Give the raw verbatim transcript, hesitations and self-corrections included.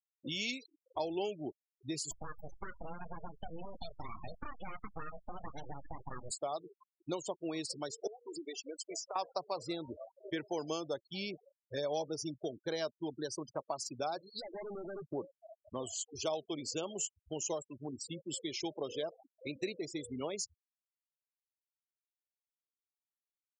E ao longo desses próximos quatro anos, nós vamos ter muita entrada. E projeto, claro, toda a região central do Estado, não só com esse, mas outros investimentos que o Estado está fazendo, performando aqui, é, obras em concreto, ampliação de capacidade e agora o novo aeroporto. Nós já autorizamos, o consórcio dos municípios fechou o projeto em trinta e seis milhões.